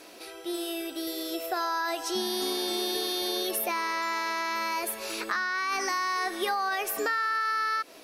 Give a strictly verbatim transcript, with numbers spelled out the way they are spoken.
Beautiful Jesus, I love your smile.